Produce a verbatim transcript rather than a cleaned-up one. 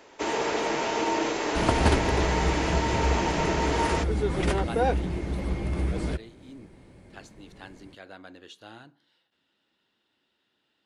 این تصنیف تنظیم کردن و نوشتن